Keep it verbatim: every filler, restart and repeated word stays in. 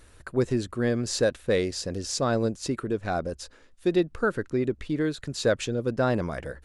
with his grim, set face and his silent, secretive habits, fitted perfectly to Peter's conception of a dynamiter.